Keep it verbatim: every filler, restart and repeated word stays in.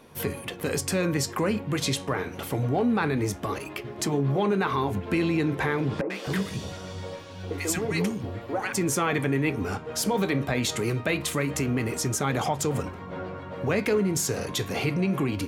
food that has turned this great British brand from one man and his bike to a one and a half billion pound bakery. It's a riddle, wrapped inside of an enigma, smothered in pastry and baked for eighteen minutes inside a hot oven. We're going in search of the hidden ingredient